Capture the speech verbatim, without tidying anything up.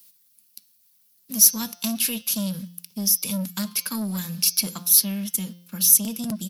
The SWAT entry team used an optical wand to observe the proceeding